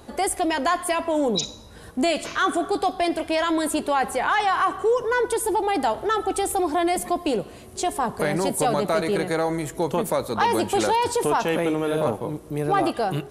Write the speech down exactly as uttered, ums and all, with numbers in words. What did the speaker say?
Plătesc că mi-a dat țeapă unul. Deci, am făcut-o pentru că eram în situația aia, acum n-am ce să vă mai dau, n-am cu ce să-mi hrănesc copilul. Ce fac? Păi nu, că mătarii cred că erau mici copii față de băncile astea. Tot ce ai pe numele tău. Adică?